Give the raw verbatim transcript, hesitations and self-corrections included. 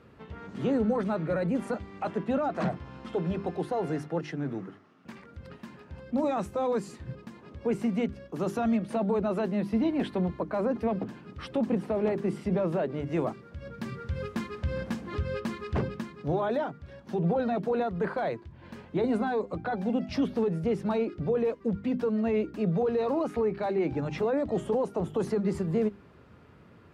Ею можно отгородиться от оператора, чтобы не покусал за испорченный дубль. Ну и осталось посидеть за самим собой на заднем сиденье, чтобы показать вам, что представляет из себя задний диван. Вуаля! Футбольное поле отдыхает. Я не знаю, как будут чувствовать здесь мои более упитанные и более рослые коллеги, но человеку с ростом сто семьдесят девять